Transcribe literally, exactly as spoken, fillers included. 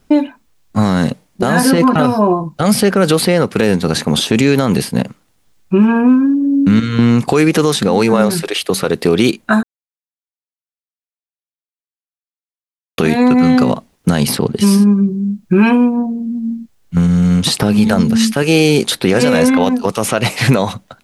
え、はい。男なるほ性から、ど。男性から女性へのプレゼントがしかも主流なんですね。うーん。うーん、恋人同士がお祝いをうん。する日とされており、あ、といった文化はええないそうでうーす。ん。うーん。うーん、下着なんだ。え下着、ちょっと嫌えじゃないですか、わええ渡されるの。